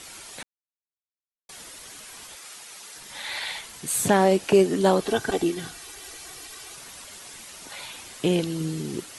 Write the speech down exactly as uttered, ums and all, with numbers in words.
Sabe que la otra Karina, el,